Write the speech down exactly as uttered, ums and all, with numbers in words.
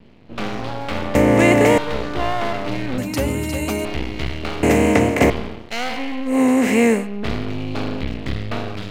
Every move you